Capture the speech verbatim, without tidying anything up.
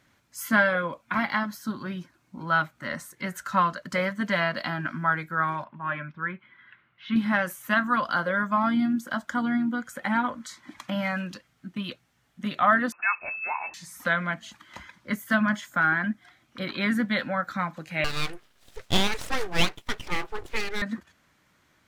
So I absolutely love this. It's called Day of the Dead and Mardi Gras Volume three. She has several other volumes of coloring books out, and the the artist is so much, it's so much fun. It is a bit more complicated. I actually like the complicated